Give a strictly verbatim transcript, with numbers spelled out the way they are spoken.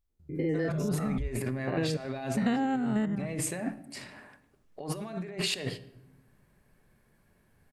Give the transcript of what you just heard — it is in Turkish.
Bu seni gezdirmeye başlar ben sana. Neyse. O zaman direkt şey.